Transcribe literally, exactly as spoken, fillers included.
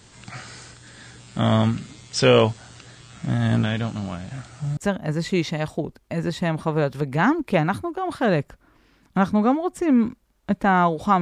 Um, so, and I don't know why. איזושהי שייכות, איזשהם חוויות, וגם כי אנחנו גם חלק. אנחנו גם רוצים את הארוחה